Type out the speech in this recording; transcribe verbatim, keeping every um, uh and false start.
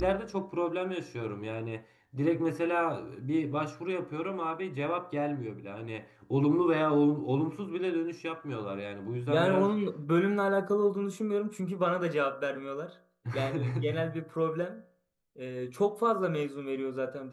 İleride çok problem yaşıyorum yani. Direkt mesela bir başvuru yapıyorum abi, cevap gelmiyor bile. Hani olumlu veya olum- olumsuz bile dönüş yapmıyorlar yani. Bu yüzden Yani biraz onun bölümle alakalı olduğunu düşünmüyorum çünkü bana da cevap vermiyorlar. Yani genel bir problem. Ee, çok fazla mezun veriyor zaten